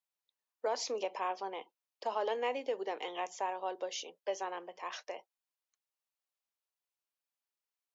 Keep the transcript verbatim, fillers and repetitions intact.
راست میگه پروانه. تا حالا ندیده بودم انقدر سر حال باشین. بزنم به تخته.